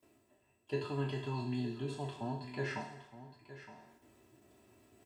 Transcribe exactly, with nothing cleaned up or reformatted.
quatre-vingt-quatorze mille deux cent trente Cachan